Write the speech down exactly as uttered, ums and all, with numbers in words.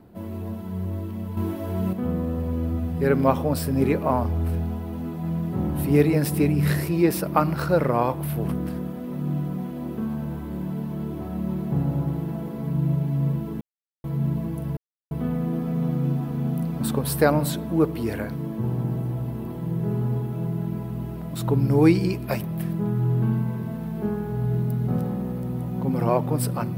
Here, mag ons in hierdie aand weer eens deur U Gees aangeraak word. Ons kom stel ons oop, Here. Ons kom nooi U uit. Kom raak ons aan.